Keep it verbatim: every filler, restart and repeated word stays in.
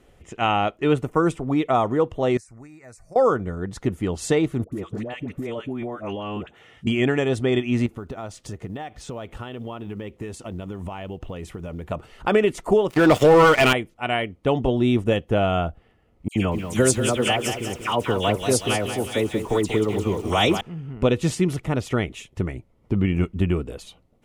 Uh, it was the first we, uh, real place we as horror nerds could feel safe and feel connected, feel like we weren't alone. The internet has made it easy for us to connect, so I kind of wanted to make this another viable place for them to come. I mean, it's cool if you're into horror, and I and I don't believe that, uh, you know, you know there's, there's another guy out there like this, and I have full faith that Corey Taylor will do it right, mm-hmm. but it just seems kind of strange to me to be to do with this.